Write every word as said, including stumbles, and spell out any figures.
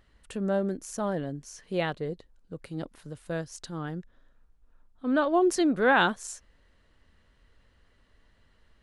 After a moment's silence, he added, looking up for the first time, "I'm not wanting brass."